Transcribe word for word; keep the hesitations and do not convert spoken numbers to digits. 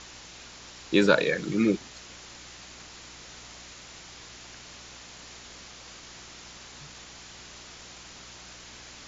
يزعق يعني يموت.